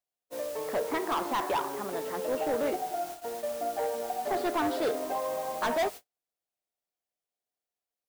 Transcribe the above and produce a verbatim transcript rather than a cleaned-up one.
可参考下表它们的传输速率。测试方式：绑针